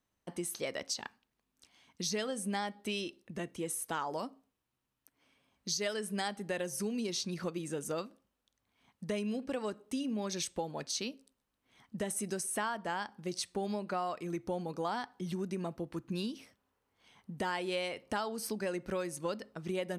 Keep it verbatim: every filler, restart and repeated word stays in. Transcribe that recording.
znati sljedeća. Žele znati da ti je stalo, žele znati da razumiješ njihov izazov, da im upravo ti možeš pomoći, da si do sada već pomogao ili pomogla ljudima poput njih, da je ta usluga ili proizvod vrijedan